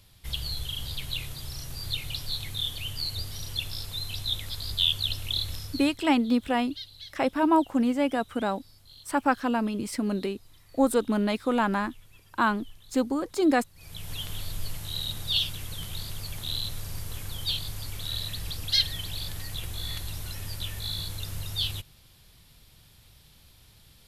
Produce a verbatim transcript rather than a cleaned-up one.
बे क्लाइन्टनिफ्राय खायफा मावख'नि जायगाफोराव साफा खालामैनि सोमोन्दै अजद मोन्नायखौ लाना आं जोबोद जिंगा